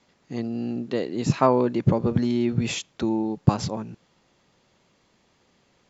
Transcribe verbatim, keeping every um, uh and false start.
and that is how they probably wish to pass on.